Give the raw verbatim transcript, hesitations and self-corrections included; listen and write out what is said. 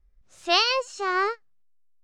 戦車